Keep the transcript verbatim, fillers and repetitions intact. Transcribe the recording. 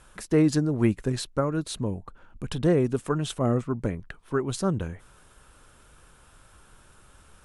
Six days in the week they spouted smoke, but today the furnace fires were banked, for it was Sunday.